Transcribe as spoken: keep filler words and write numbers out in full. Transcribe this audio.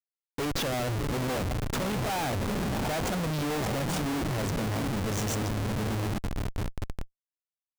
H R twenty-five. That's how many years NetSuite has been helping businesses.